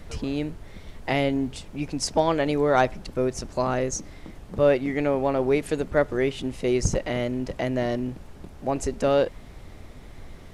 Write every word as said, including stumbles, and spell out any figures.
team, and you can spawn anywhere. I picked boat supplies, but you're gonna want to wait for the preparation phase to end, and then once it does,